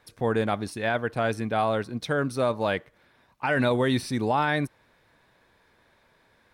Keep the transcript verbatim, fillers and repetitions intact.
It's poured in, obviously, advertising dollars. In terms of, like, I don't know, where you see lines.